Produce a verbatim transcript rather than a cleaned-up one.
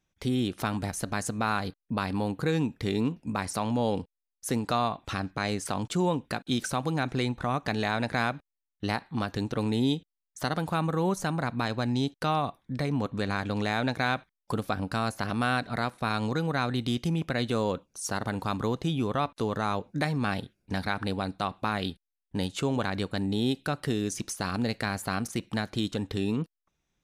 ที่ฟังแบบสบายๆบ่ายโมงครึ่งถึงบ่ายสองโมงซึ่งก็ผ่านไปสองช่วงกับอีกสองผลงานเพลงเพราะกันแล้วนะครับและมาถึงตรงนี้สาระเป็นความรู้สำหรับบ่ายวันนี้ก็ได้หมดเวลาลงแล้วนะครับคุณผู้ฟังก็สามารถรับฟังเรื่องราวดีๆที่มีประโยชน์สารพันความรู้ที่อยู่รอบตัวเราได้ใหม่นะครับในวันต่อไปในช่วงเวลาเดียวกันนี้ก็คือ สิบสามนาฬิกาสามสิบนาทีจนถึง